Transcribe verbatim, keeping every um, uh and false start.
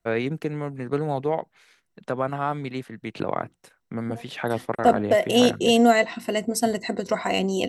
فيمكن بالنسبة له موضوع، طب أنا هعمل إيه في البيت لو قعدت ما ما فيش حاجة أتفرج طب عليها، مفيش حاجة ايه أعملها. ايه نوع الحفلات مثلا اللي تحب تروحها يعني؟